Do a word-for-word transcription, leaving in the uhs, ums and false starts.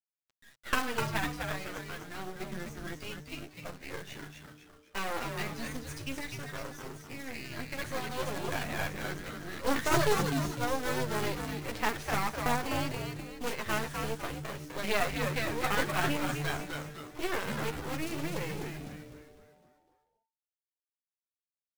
how many taxpayers would know because of the date being here? Uh, and just its teaser so gross and scary. Like, it's a little. Yeah, yeah, yeah. Well, sometimes so weird that it attacks soft body when it has things like this. Like, yeah, yeah, yeah. Hard bodies. Yeah, like, what are you doing?